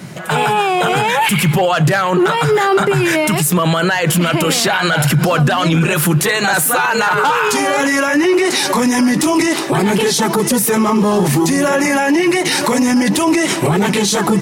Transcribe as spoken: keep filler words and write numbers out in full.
Tukipoa down tukisimama naye tunatoshana, tukipoa down ni mrefu tena sana. Tilalila nyingi kwenye mitungi wanakesha kutusema mbovu. Tilalila nyingi kwenye mitungi wanakesha